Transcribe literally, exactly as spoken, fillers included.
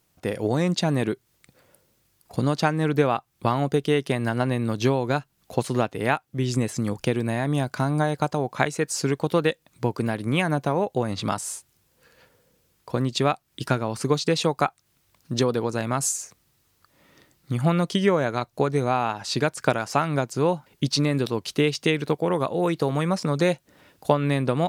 で応援チャンネル。このチャンネルではワンオペ経験ななねんのジョーが子育てやビジネスにおける悩みや考え方を解説することで僕なりにあなたを応援します。こんにちは。いかがお過ごしでしょうか。ジョーでございます。日本の企業や学校ではしがつからさんがつをいちねんどと規定しているところが多いと思いますので、今年度も